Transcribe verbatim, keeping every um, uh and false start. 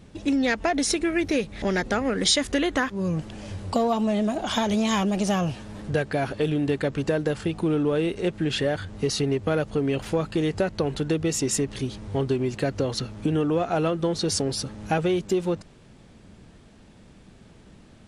Il n'y a pas de sécurité. On attend le chef de l'État. Dakar est l'une des capitales d'Afrique où le loyer est plus cher et ce n'est pas la première fois que l'État tente de baisser ses prix. En deux mille quatorze, une loi allant dans ce sens avait été votée.